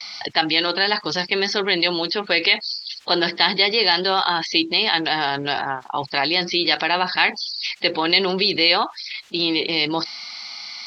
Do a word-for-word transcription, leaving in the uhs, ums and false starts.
también otra de las cosas que me sorprendió mucho fue que cuando estás ya llegando a Sydney, a, a, a Australia en sí, ya para bajar, te ponen un video y eh,